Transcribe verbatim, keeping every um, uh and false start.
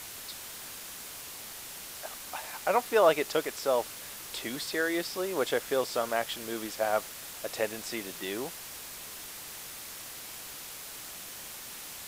I don't feel like it took itself too seriously, which I feel some action movies have a tendency to do.